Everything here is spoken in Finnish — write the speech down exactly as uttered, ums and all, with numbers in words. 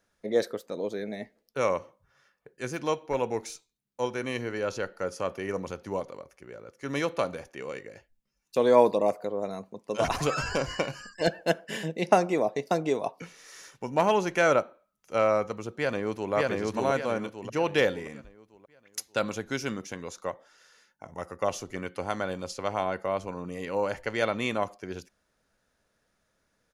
keskusteluihin, niin. Joo. Ja sitten loppujen lopuksi oltiin niin hyviä asiakkaita, että saatiin ilmaiset juotavatkin vielä. Et kyllä me jotain tehtiin oikein. Se oli outo ratkaisu häneltä, mutta tota... ihan kiva, ihan kiva. Mutta mä halusin käydä äh, tämmöisen pienen jutun läpi. Pienen jutun, mä laitoin jutun Jodeliin tämmöisen kysymyksen, koska vaikka Kassukin nyt on Hämeenlinnassa vähän aikaa asunut, niin ei ole ehkä vielä niin aktiivisesti